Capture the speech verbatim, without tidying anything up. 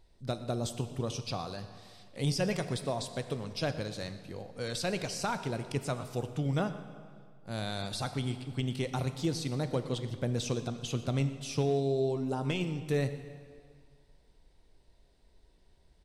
da, dalla struttura sociale. E in Seneca questo aspetto non c'è, per esempio. Eh, Seneca sa che la ricchezza è una fortuna, eh, sa quindi, quindi che arricchirsi non è qualcosa che dipende soleta, solamente, solamente